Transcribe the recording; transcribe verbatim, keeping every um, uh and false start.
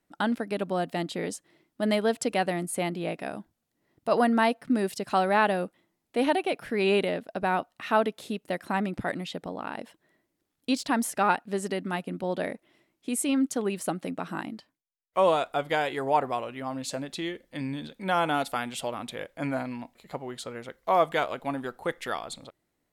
unforgettable adventures when they lived together in San Diego. But when Mike moved to Colorado, they had to get creative about how to keep their climbing partnership alive. Each time Scott visited Mike in Boulder, he seemed to leave something behind. Oh, I've got your water bottle. Do you want me to send it to you? And he's like, no, no, it's fine. Just hold on to it. And then a couple weeks later, he's like, oh, I've got like one of your quick draws. And I was like,